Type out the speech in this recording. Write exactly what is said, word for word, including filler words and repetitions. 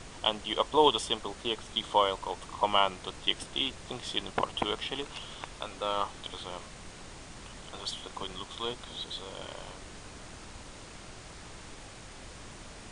and you upload a simple txt file called command.txt. I think it's in part two actually, and uh, there's a and this is what the code looks like. This is a